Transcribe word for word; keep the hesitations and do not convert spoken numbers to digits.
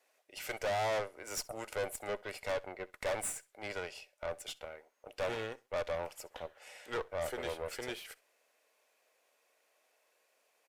ich finde, da ist es gut, wenn es Möglichkeiten gibt, ganz niedrig einzusteigen und dann mhm. weiter hochzukommen. Ja, ja finde ich, finde ich.